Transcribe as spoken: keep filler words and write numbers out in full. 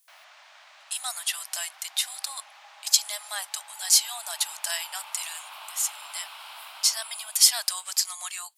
今の状態ってちょうどいちねんまえと同じような状態になってるんですよね。ちなみに私は動物の森を